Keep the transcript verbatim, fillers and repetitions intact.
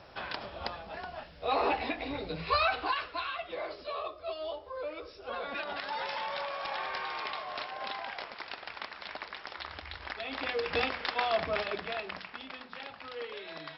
You're so cool, Bruce! Thank you, thank you all for, again, Stephen Jeffries.